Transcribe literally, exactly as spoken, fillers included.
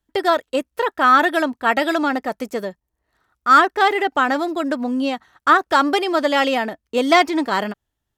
നാട്ടുകാർ എത്ര കാറുകളും കടകളുമാണ് കത്തിച്ചത്? ആൾക്കാരുടെ പണവും കൊണ്ട് മുങ്ങിയ ആ കമ്പനി മുതലാളിയാണ് എല്ലാറ്റിനും കാരണം.